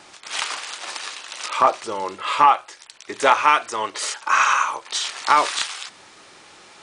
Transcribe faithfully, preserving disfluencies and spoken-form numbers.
Hot zone. Hot. It's a hot zone. Ouch. Ouch.